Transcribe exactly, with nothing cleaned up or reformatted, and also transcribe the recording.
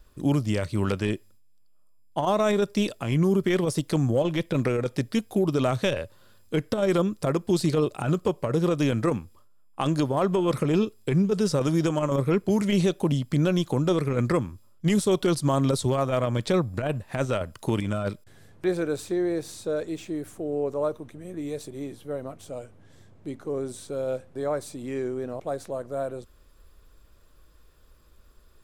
உறுதியாகியுள்ளது. ஆறாயிரத்தி ஐநூறு பேர் வசிக்கும் வால்கெட் என்ற இடத்திற்கு கூடுதலாக எட்டாயிரம் தடுப்பூசிகள் அனுப்பப்படுகிறது என்றும் அங்கு வாழ்பவர்களில் எண்பது சதவீதமானவர்கள் பூர்வீக குடி பின்னணி கொண்டவர்கள் என்றும் நியூ சவுத் வேல்ஸ் மாநில சுகாதார அமைச்சர் பிராட் ஹசார்ட் கூறினார். Is it a serious uh, issue for the local community? Yes, it is, very much so, because uh, the I C U in a place like that is